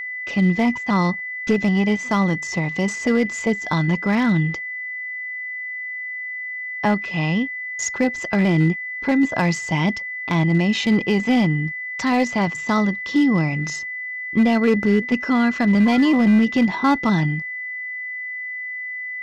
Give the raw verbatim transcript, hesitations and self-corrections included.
Convexol, giving it a solid surface so it sits on the ground. Okay, scripts are in, perms are set, animation is in, tires have solid keywords. Now reboot the car from the menu and we can hop on.